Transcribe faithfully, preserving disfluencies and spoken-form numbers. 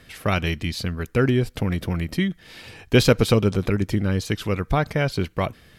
It's Friday, December thirtieth, twenty twenty-two. This episode of the thirty-two ninety-six Weather Podcast is brought